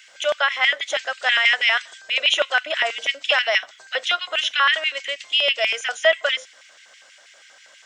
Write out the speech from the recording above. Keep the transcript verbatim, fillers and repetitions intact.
बच्चों का health checkup कराया गया। बेबी शो का भी आयोजन किया गया। बच्चों को पुरस्कार भी वितरित किए गए। इस अवसर पर